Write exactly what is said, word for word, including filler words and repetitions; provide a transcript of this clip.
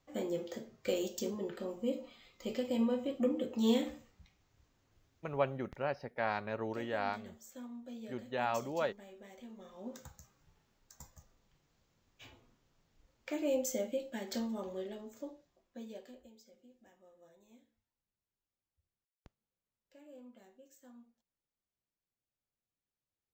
và nhẩm thật kỹ chữ mình cần viết thì các em mới viết đúng được nhé. มันวันหยุดราชการนะรู้หรือยังหยุดยาวด้วย Các em sẽ viết bài trong vòng mười lăm phút. Bây giờ các em sẽ viết bài vở vở nhé. Các em đã viết xong